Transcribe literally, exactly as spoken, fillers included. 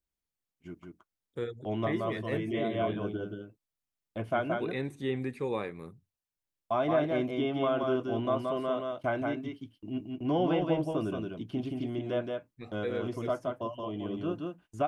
Ee, bu Ondan şey mi? sonra yine Endgame A I mıydı? oynadı. Efendim? Bu Endgame'deki olay mı? Aynen Endgame vardı. Ondan sonra kendi iki- No Way Home sanırım. İkinci filminde e, Evet, Tony Tony Stark Stark falan oynuyordu.